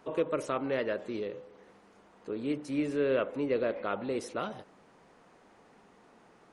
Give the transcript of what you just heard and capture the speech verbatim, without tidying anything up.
मौके पर सामने आ जाती है तो ये चीज़ अपनी जगह काबिल इस्लाह है।